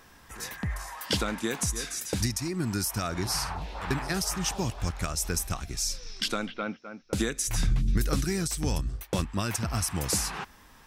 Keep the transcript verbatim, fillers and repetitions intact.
Stand jetzt. Die Themen des Tages im ersten Sportpodcast des Tages. Stand, Stand, Stand, Stand. Jetzt. Mit Andreas Worm und Malte Asmus.